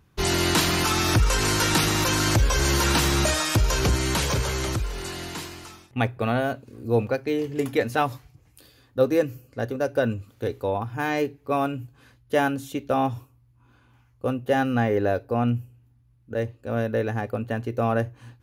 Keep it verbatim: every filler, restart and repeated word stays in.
Mạch của nó gồm các cái linh kiện sau. Đầu tiên là chúng ta cần phải có hai con transistor. Con chan này là con đây, đây là hai con transistor đây.